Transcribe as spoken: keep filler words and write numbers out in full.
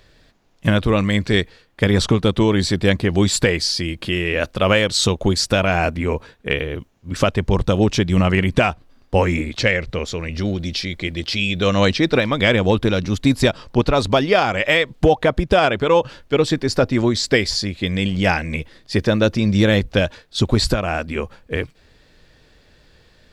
E naturalmente, cari ascoltatori, siete anche voi stessi che attraverso questa radio eh, vi fate portavoce di una verità. Poi certo sono i giudici che decidono eccetera, e magari a volte la giustizia potrà sbagliare, eh, può capitare, però, però siete stati voi stessi che negli anni siete andati in diretta su questa radio, eh,